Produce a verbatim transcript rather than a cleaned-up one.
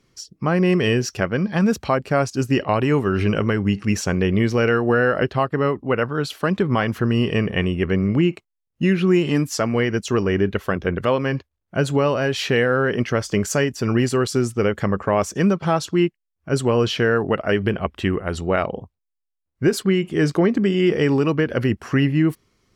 My name is Kevin, and this podcast is the audio version of my weekly Sunday newsletter where I talk about whatever is front of mind for me in any given week, usually in some way that's related to front-end development, as well as share interesting sites and resources that I've come across in the past week, as well as share what I've been up to as well. This week is going to be a little bit of a preview